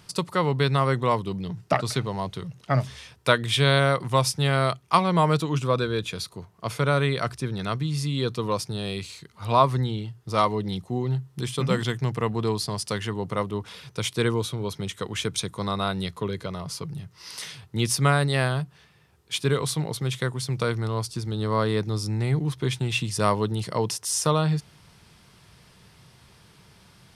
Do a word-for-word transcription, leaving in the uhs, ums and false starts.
Stopka objednávek byla v dubnu, tak. To si pamatuju. Ano. Takže vlastně, ale máme to už dva devět Česku. A Ferrari aktivně nabízí, je to vlastně jejich hlavní závodní kůň, když to mm-hmm. tak řeknu pro budoucnost, takže opravdu ta čtyři osm osm už je překonaná několikanásobně. Nicméně, čtyři osm osm, jak už jsem tady v minulosti zmiňoval, je jedno z nejúspěšnějších závodních aut celé historie.